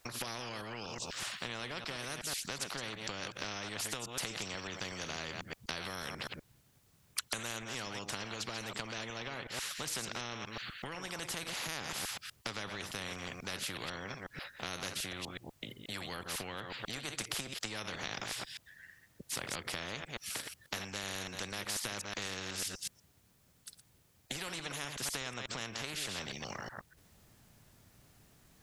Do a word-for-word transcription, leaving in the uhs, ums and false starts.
follow our rules. And you're like, okay, that's that's great, but uh, you're still taking everything that I, I've earned. And then, you know, a little time goes by and they come back and like, all right, listen, um, we're only going to take half of everything that you earn, uh, that you you work for. You get to keep the other half. It's like, okay. And then the next step is you don't even have to stay on the plantation anymore.